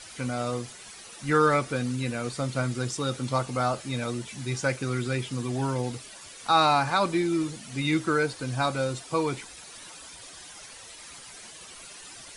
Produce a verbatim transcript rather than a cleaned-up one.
of Europe, and you know sometimes they slip and talk about you know the, the secularization of the world. Uh, how do the Eucharist and how does poetry